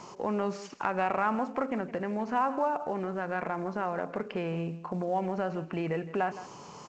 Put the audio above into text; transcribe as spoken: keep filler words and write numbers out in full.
o nos agarramos porque no tenemos agua o nos agarramos ahora porque cómo vamos a suplir el plástico